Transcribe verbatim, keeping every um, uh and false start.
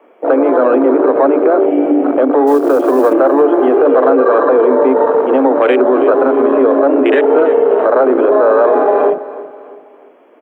Tècnics de la línia microfònica, hem pogut solucionar-los i estem parlant des de l'Estadi Olímpic i anem a oferir-vos la transmissió en directe per Ràdio Vilassar de Dalt